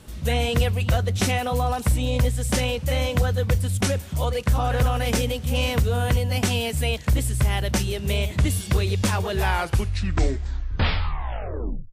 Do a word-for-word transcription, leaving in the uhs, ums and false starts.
Bang, every other channel, all I'm seeing is the same thing. Whether it's a script or they caught it on a hidden cam. Gun in the hand saying, this is how to be a man, this is where your power lies, but you don't